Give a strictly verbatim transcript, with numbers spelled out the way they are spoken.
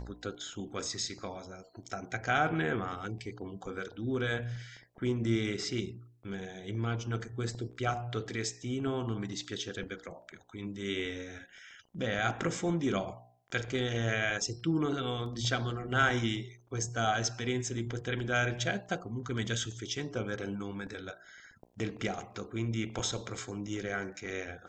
butta su qualsiasi cosa, tanta carne, ma anche comunque verdure. Quindi sì, eh, immagino che questo piatto triestino non mi dispiacerebbe proprio. Quindi, eh, beh, approfondirò. Perché se tu non, diciamo, non hai questa esperienza di potermi dare la ricetta, comunque mi è già sufficiente avere il nome del, del piatto, quindi posso approfondire anche